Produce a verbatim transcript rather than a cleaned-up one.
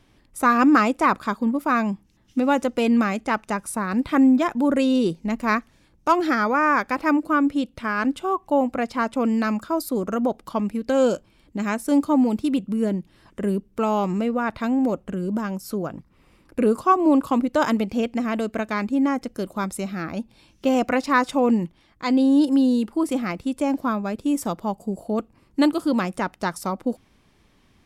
สามหมายจับค่ะคุณผู้ฟังไม่ว่าจะเป็นหมายจับจากศาลธัญบุรีนะคะต้องหาว่ากระทำความผิดฐานฉ้อโกงประชาชนนำเข้าสู่ระบบคอมพิวเตอร์นะคะซึ่งข้อมูลที่บิดเบือนหรือปลอมไม่ว่าทั้งหมดหรือบางส่วนหรือข้อมูลคอมพิวเตอร์อันเป็นเท็จนะคะโดยประการที่น่าจะเกิดความเสียหายแก่ประชาชนอันนี้มีผู้เสียหายที่แจ้งความไว้ที่สภ.คูคตนั่นก็คือหมายจับจากสภ.คู